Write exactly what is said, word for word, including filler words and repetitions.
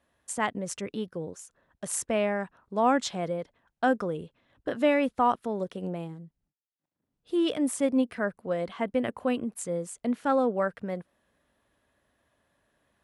sat Mister Eagles, a spare, large-headed, ugly, but very thoughtful-looking man. He and Sidney Kirkwood had been acquaintances and fellow workmen